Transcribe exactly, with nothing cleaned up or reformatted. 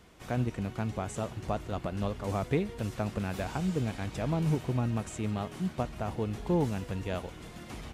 akan dikenakan pasal empat delapan nol K U H P tentang penadahan dengan ancaman hukuman maksimal empat tahun kurungan penjara.